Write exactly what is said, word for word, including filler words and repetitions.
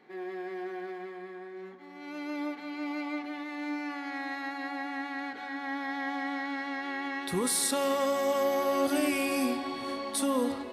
Tu sorri, tu